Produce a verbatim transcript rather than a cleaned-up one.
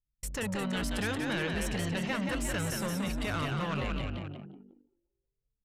Mister Gunnar Strömmer beskriver händelsen som mycket allvarlig.